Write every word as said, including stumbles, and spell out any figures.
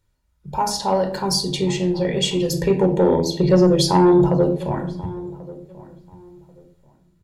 Apostolic constitutions are issued as papal bulls because of their solemn public form.